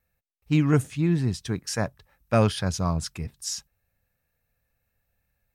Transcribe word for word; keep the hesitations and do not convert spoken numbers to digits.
He refuses to accept Belshazzar's gifts.